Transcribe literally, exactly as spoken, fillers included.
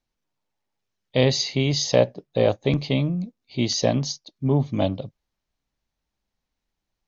As he sat there thinking, he sensed movement.